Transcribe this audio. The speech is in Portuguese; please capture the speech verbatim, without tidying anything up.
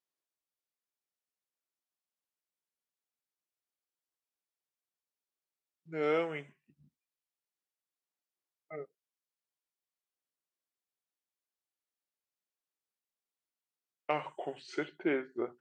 Não, en Hã. Ah, com certeza.